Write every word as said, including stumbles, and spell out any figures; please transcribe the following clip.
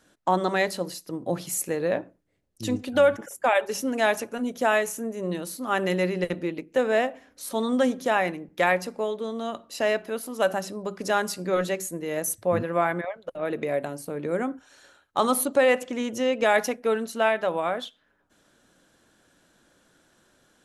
Anlamaya çalıştım o hisleri. Çünkü dört kız kardeşin gerçekten hikayesini dinliyorsun anneleriyle birlikte ve sonunda hikayenin gerçek olduğunu şey yapıyorsun. Zaten şimdi bakacağın için göreceksin diye spoiler vermiyorum da öyle bir yerden söylüyorum. Ama süper etkileyici gerçek görüntüler de var.